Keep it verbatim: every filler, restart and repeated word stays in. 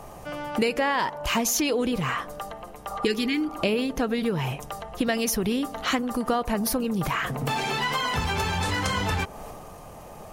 내가 다시 오리라. 여기는 에이더블유알 희망의 소리 한국어 방송입니다.